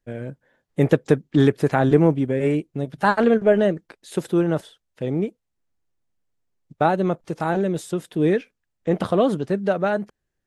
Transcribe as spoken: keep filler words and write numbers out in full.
آه، انت بت... اللي بتتعلمه بيبقى ايه؟ انك بتتعلم البرنامج، السوفت وير نفسه، فاهمني؟ بعد ما بتتعلم السوفت وير، انت خلاص بتبدأ بقى انت